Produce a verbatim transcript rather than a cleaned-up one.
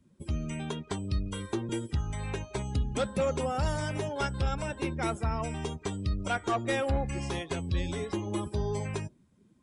Todo ano uma cama de casal, pra qualquer um que seja feliz no amor.